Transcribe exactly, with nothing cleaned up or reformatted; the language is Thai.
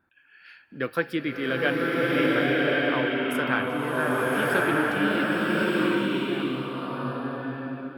เดี๋ยวค่อยคิดอีกทีแล้วกันนี่มันเอาสถานที่อะไรที่เคยเป็นที่